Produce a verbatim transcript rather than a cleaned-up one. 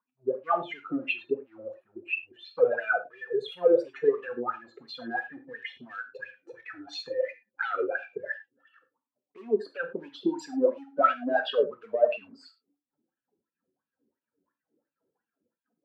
what your subconscious what you want helps you. But uh, as far as the trade deadline is concerned, I think we're smart to, to kind of stay out of that there. Do you expect the Chiefs and what you've done match up with the Vikings?